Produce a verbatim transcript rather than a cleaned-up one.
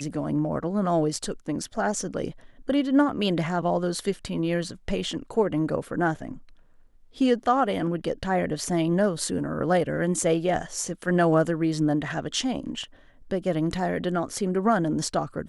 easygoing mortal and always took things placidly, but he did not mean to have all those fifteen years of patient courting go for nothing. He had thought Anne would get tired of saying no sooner or later and say yes, if for no other reason than to have a change, but getting tired did not seem to run in the Stockard